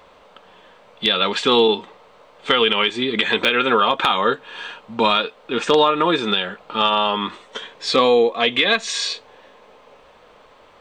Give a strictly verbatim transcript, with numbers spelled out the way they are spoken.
yeah, that was still fairly noisy. Again, better than raw power, but there was still a lot of noise in there. Um, so I guess